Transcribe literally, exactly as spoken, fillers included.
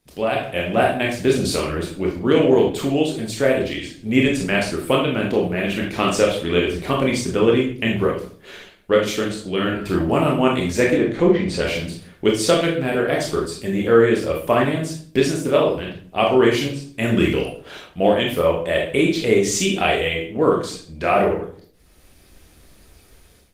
Black and Latinx business owners with real-world tools and strategies needed to master fundamental management concepts related to company stability and growth. Registrants learn through one-on-one executive coaching sessions with subject matter experts in the areas of finance, business development, operations, and legal. More info at H A C I A works dot org.